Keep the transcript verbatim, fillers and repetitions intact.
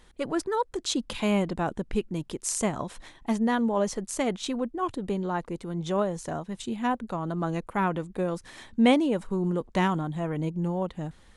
It was not that she cared about the picnic itself. As Nan Wallace had said, she would not have been likely to enjoy herself if she had gone among a crowd of girls, many of whom looked down on her and ignored her.